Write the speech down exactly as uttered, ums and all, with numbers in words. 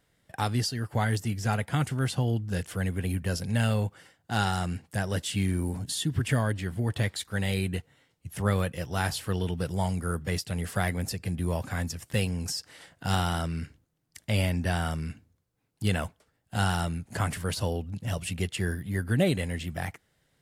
Obviously requires the exotic controverse hold that, for anybody who doesn't know, um, that lets you supercharge your vortex grenade. You throw it, it lasts for a little bit longer based on your fragments. It can do all kinds of things. Um, and, um, you know, um, controverse hold helps you get your, your grenade energy back.